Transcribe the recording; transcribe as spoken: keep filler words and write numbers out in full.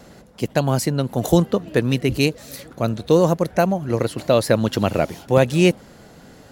que estamos haciendo en conjunto permite que cuando todos aportamos los resultados sean mucho más rápidos. Pues aquí